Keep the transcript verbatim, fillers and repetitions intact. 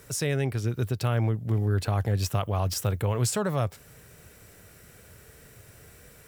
say anything because at the time when we were talking, I just thought, wow, I'll just let it go. And it was sort of a,